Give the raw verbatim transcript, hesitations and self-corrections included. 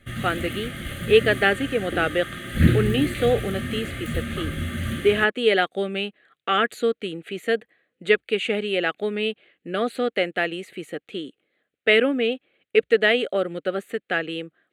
خواندگی ایک اندازے کے مطابق انیس سو انتیس فیصد تھی دیہاتی علاقوں میں آٹھ سو تین فیصد جبکہ شہری علاقوں میں نو سو تینتالیس فیصد تھی پیروں میں ابتدائی اور متوسط تعلیم